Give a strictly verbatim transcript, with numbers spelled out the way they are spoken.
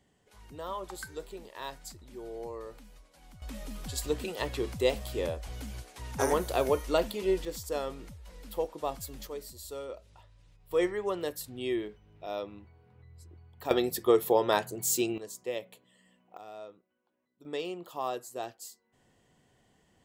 Now just looking at your just looking at your deck here, I want I would like you to just um talk about some choices. So for everyone that's new um coming into Go Format and seeing this deck, um the main cards that